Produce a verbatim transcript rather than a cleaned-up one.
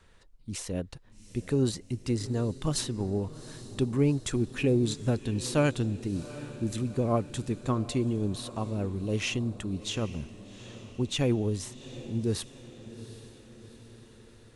he said, because it is now possible to bring to a close that uncertainty with regard to the continuance of our relation to each other, which I was in the